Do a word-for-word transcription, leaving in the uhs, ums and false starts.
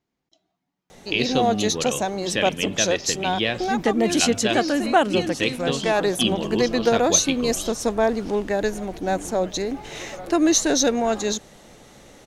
I Queso młodzież omnívoro czasami jest se bardzo alimenta de grzeczna. semillas, W internecie się czyta, to jest bardzo takie insectos właśnie. Wulgaryzmów. i Gdyby moluscos dorośli nie acuáticos. stosowali wulgaryzmów na co dzień, to myślę, że młodzież